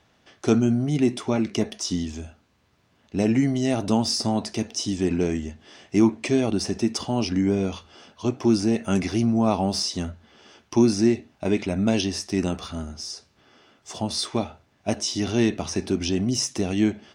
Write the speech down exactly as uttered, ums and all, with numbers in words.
comme mille étoiles captives. La lumière dansante captivait l'œil, et au cœur de cette étrange lueur reposait un grimoire ancien, posé avec la majesté d'un prince. François, attiré par cet objet mystérieux,